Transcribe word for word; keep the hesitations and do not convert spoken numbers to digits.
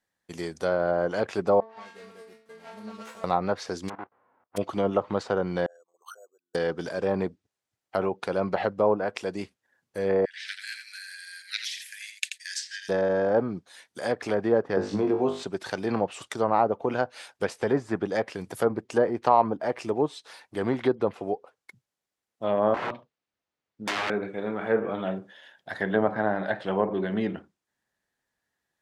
اللي ده الأكل دوّة حاجة جميلة جدًا، يعني أنا مثلًا عن نفسي يا زميلي ممكن أقول لك مثلًا ملوخية بال بالأرانب، حلو الكلام، باحب أوي الأكلة دي. آآ محشي فريك، يا سلام! الأكلة ديّة يا زميلي بُص بتخلّيني مبسوط كده وأنا قاعد آكلها، باستلذ بالأكل أنت فاهم، بتلاقي طعم الأكل بُص جميل جدًا في بُقّك. آه، ده ده كلام حلو، أنا أكلمك أنا عن أكلة برضه جميلة.